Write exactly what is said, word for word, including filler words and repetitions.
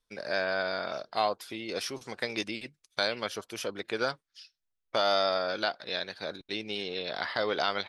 آه، اقعد فيه اشوف مكان جديد، فاهم؟ ما شفتوش قبل كده. فلا يعني خليني احاول اعمل